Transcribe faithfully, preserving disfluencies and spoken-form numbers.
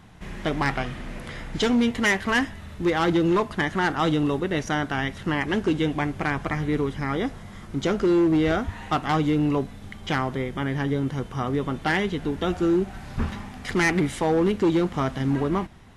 từ ba tay chẳng miếng khna khá vì ao dừng lốp khna khá ao dừng lốp với đại sa tại khna nó cứ dừng bàn pra pra virus hào á chẳng cứ vì á ao dừng lốp chào thì ban này thay dừng thật phở việc bàn tay chỉ tụ tới cứ khna default ní cứ dừng phở tại mũi móc